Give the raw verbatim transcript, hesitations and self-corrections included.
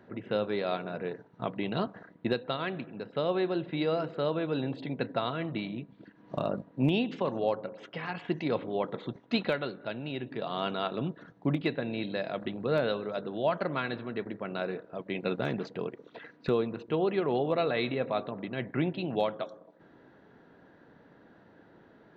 இப்படி சர்வே ஆனாரு அப்படின்னா இதை தாண்டி இந்த சர்வைவல் ஃபியர் சர்வைவல் இன்ஸ்டிங்க்டை தாண்டி need for water, scarcity of water, சுற்றி கடல் தண்ணி இருக்குது ஆனாலும் குடிக்க தண்ணி இல்லை அப்படிங்கும்போது அது ஒரு அது வாட்டர் மேனேஜ்மெண்ட் எப்படி பண்ணார் அப்படின்றது தான் இந்த ஸ்டோரி. ஸோ இந்த ஸ்டோரியோட ஓவரால் ஐடியா பார்த்தோம் அப்படின்னா ட்ரிங்கிங் வாட்டர்